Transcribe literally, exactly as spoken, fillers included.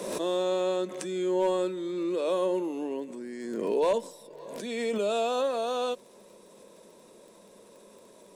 والأرض واختلاف